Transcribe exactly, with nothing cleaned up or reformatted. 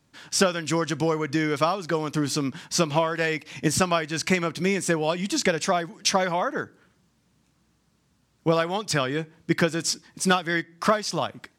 Southern Georgia boy would do if I was going through some some heartache and somebody just came up to me and said, well, you just got to try try harder. Well, I won't tell you because it's it's not very Christ-like.